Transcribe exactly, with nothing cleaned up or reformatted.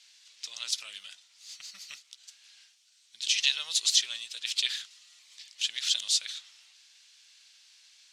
To hned spravíme. My totiž nejsme moc ostřílení tady v těch přímých přenosech.